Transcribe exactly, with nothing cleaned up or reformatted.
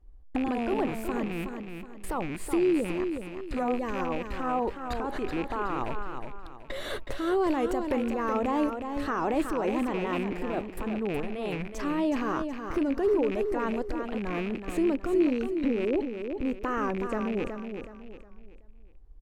มันก็เหมือนฟันสองซี่ยาวๆเท่าเท่าติดหรือเปล่าเท่าอะไรจะเป็นยาวได้ขาวได้สวยขนาดนั้นคือแบบฟันหนูนั่นเองใช่ค่ะคือมันก็อยู่ในกลางวัตถุอันนั้นซึ่งมันก็มีหูมีตามีจมูก